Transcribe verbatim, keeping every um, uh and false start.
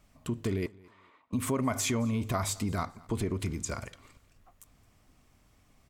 tutte le informazioni e i tasti da poter utilizzare.